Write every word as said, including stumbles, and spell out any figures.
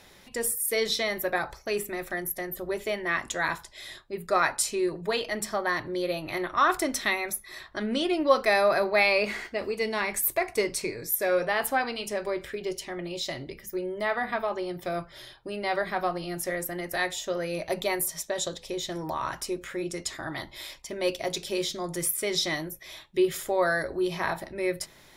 decisions about placement, for instance, within that draft, we've got to wait until that meeting. And oftentimes a meeting will go a way that we did not expect it to. So that's why we need to avoid predetermination, because we never have all the info. We never have all the answers. And it's actually against special education law to predetermine, to make educational decisions before we have moved